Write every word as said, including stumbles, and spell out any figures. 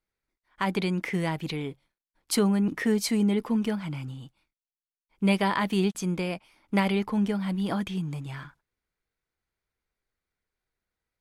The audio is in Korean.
아들은 그 아비를, 종은 그 주인을 공경하나니 내가 아비일진데 나를 공경함이 어디 있느냐.